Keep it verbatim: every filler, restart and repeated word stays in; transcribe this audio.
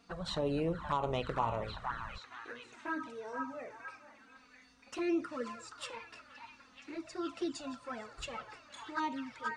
I will show you how to make a battery. In front of your work. Ten coins, check. Little kitchen foil, check. Blotting paper.